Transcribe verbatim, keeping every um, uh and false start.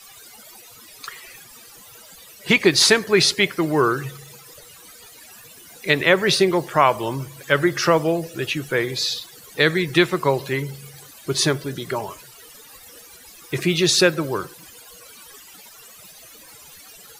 He could simply speak the word, and every single problem, every trouble that you face, every difficulty would simply be gone. If he just said the word.